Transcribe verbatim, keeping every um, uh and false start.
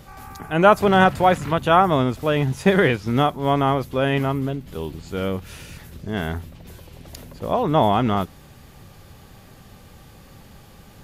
And that's when I had twice as much ammo and was playing on serious, not when I was playing on mental. So, yeah. So, all in all, I'm not